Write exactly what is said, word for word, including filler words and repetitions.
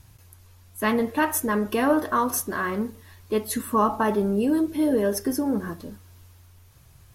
Seinen Platz nahm Gerald Alston ein, der zuvor bei den New Imperials gesungen hatte.